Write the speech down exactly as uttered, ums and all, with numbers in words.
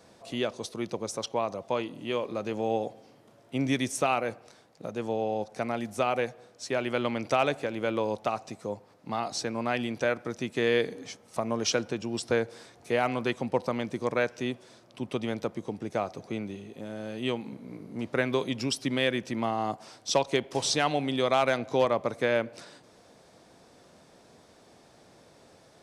Chi ha costruito questa squadra, poi io la devo indirizzare, la devo canalizzare sia a livello mentale che a livello tattico, ma se non hai gli interpreti che fanno le scelte giuste, che hanno dei comportamenti corretti, tutto diventa più complicato. Quindi eh, io mi prendo i giusti meriti, ma so che possiamo migliorare ancora, perché